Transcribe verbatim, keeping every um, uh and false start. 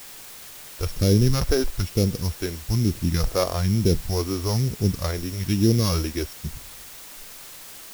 Das Teilnehmerfeld bestand aus den Bundesliga-Vereinen der Vorsaison und einigen Regionalligisten.